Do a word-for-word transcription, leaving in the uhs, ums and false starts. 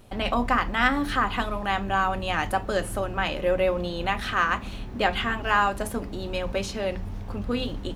ในโอกาสหน้าค่ะทางโรงแรมเราเนี่ยจะเปิดโซนใหม่เร็วๆนี้นะคะเดี๋ยวทางเราจะส่งอีเมลไปเชิญคุณผู้หญิงอีก